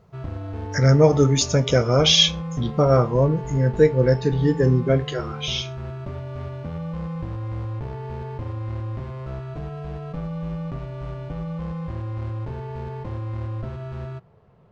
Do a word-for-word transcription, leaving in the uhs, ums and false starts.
À la mort d'Augustin Carrache, il part à Rome et intègre l'atelier d'Annibal Carrache.